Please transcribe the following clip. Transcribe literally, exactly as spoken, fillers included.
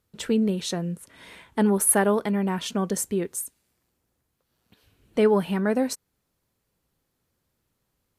between nations and will settle international disputes. They will hammer their